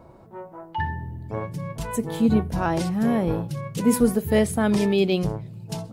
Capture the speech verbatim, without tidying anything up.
It's a cutie pie, hey? This was the first time you're meeting